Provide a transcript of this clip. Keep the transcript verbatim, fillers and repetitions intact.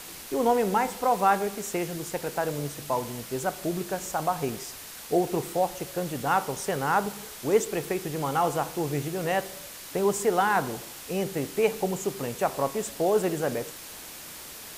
E o nome mais provável é que seja do secretário municipal de Limpeza Pública, Sabá Reis. Outro forte candidato ao Senado, o ex-prefeito de Manaus, Arthur Virgílio Neto, tem oscilado entre ter como suplente a própria esposa, Elizabeth